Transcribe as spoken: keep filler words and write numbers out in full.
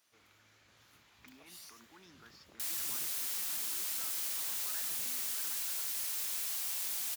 klient on kuningas ja firma, kes seda ei mõista, saavad paremini meelt kõrvetada.